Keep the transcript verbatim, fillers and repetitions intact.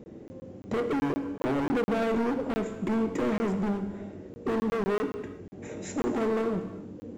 The all the value of data has been in the world for some time now.